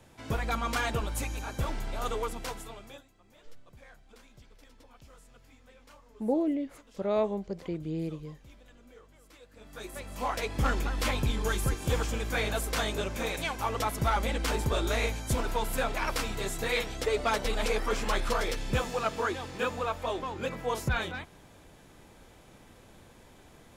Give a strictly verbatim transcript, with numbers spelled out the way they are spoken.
But I got my mind on a ticket. I do. In other words, I'm focused on a million. A paraplegic, a film, put my trust in a female. Боли в правом подреберье. Heartache permanent, can't erase it. Liver shooting fast, that's a thing of the past. All about surviving any place but land. twenty-four seven, gotta feed that stand. Day by day, now head first you might crash. Never will I break, never will I fold. Looking for a sign.